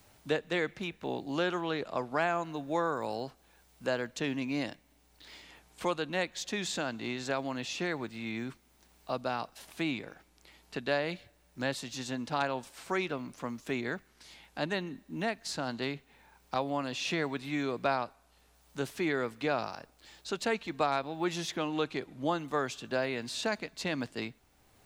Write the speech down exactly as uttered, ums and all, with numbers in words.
that there are people literally around the world that are tuning in. For the next two Sundays, I want to share with you about fear. Today, message is entitled Freedom from Fear. And then next Sunday, I want to share with you about the fear of God. So take your Bible. We're just going to look at one verse today in Second Timothy